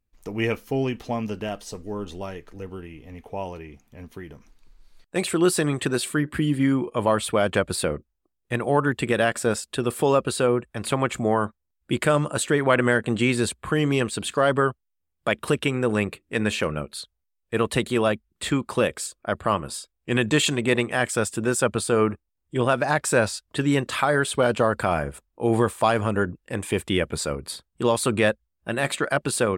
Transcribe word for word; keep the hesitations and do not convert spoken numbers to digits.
that we have fully plumbed the depths of words like liberty and equality and freedom. Thanks for listening to this free preview of our Swag episode. In order to get access to the full episode and so much more, become a Straight White American Jesus premium subscriber by clicking the link in the show notes. It'll take you like two clicks, I promise. In addition to getting access to this episode, you'll have access to the entire Swag archive, over five hundred fifty episodes. You'll also get an extra episode